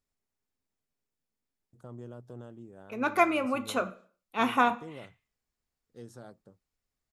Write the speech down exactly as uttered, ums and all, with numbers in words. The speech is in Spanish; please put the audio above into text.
Cambia la tonalidad Que no ni cambie nada, sino mucho. Ajá. mantenga. Exacto.